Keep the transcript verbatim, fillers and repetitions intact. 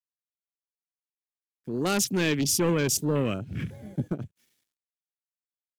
Классное, веселое слово.